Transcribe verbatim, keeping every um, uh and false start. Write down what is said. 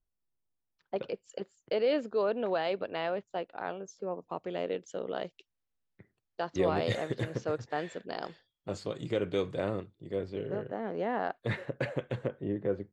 Like it's it's it is good in a way, but now it's like Ireland is too overpopulated, so like that's Yeah, why we, everything is so expensive now. that's what you got to build down. You guys Built are, down, yeah. you guys are